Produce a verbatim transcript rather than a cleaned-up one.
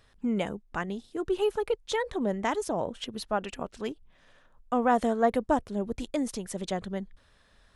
"No, Bunny, you'll behave like a gentleman, that is all," she responded haughtily. "Or rather like a butler with the instincts of a gentleman."